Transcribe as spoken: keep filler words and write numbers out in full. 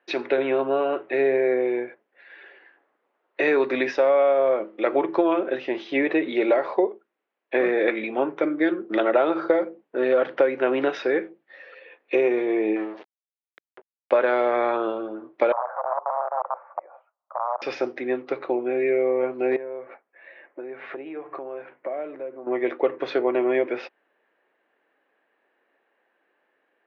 Siempre mi mamá eh, eh, utilizaba la cúrcuma, el jengibre y el ajo, eh, el limón también, la naranja, eh, harta vitamina C, eh, para, para esos sentimientos como medio, medio, medio fríos, como de espalda, como que el cuerpo se pone medio pesado.